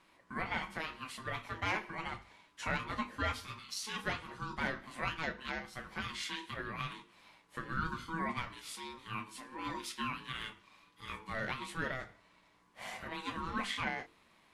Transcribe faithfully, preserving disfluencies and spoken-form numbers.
We're gonna threaten you, so when I come back, we're gonna try another quest and see if I can hold out. Because right now, to be honest, I'm kind of shaking already from all the horror that we've seen here. It's a really scary game. And uh, I just wanna, I'm gonna get a little shot.